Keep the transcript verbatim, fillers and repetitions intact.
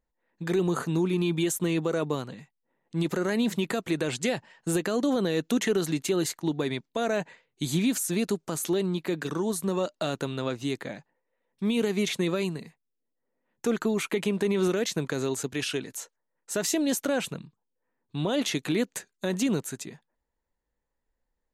Громыхнули небесные барабаны. Не проронив ни капли дождя, заколдованная туча разлетелась клубами пара, явив свету посланника грозного атомного века, мира вечной войны. Только уж каким-то невзрачным казался пришелец. Совсем не страшным. Мальчик лет одиннадцати.